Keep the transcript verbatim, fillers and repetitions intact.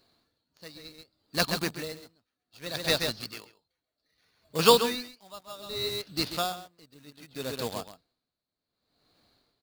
Ça y est, la coupe est pleine. Je vais la faire cette vidéo. Aujourd'hui, on va parler des femmes et de l'étude de la Torah.